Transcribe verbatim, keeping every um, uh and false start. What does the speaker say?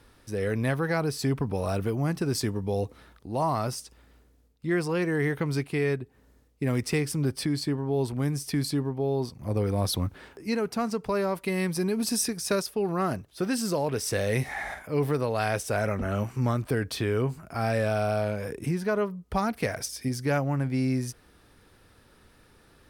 there, never got a Super Bowl out of it, went to the Super Bowl, lost. Years later, here comes a kid, you know, he takes them to two Super Bowls, wins two Super Bowls, although he lost one. You know, tons of playoff games, and it was a successful run. So this is all to say, over the last, I don't know, month or two, I uh, he's got a podcast. He's got one of these